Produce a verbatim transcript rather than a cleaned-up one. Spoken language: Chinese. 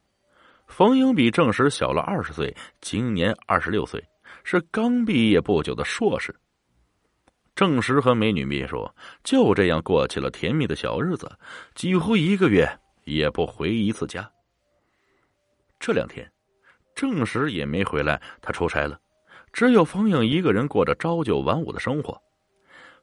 冯英比证实小了二十岁，今年二十六岁，是刚毕业不久的硕士。郑石和美女秘书就这样过起了甜蜜的小日子，几乎一个月也不回一次家。这两天郑石也没回来，他出差了，只有冯颖一个人过着朝九晚五的生活。